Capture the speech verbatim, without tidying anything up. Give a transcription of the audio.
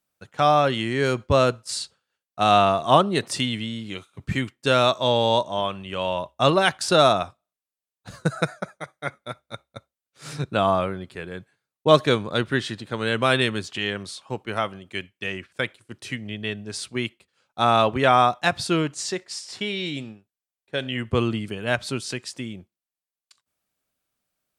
the car, your earbuds, uh, on your T V, your computer, or on your Alexa. No, I'm only kidding. Welcome. I appreciate you coming in. My name is James. Hope you're having a good day. Thank you for tuning in this week. Uh, we are episode sixteen. Can you believe it? Episode sixteen.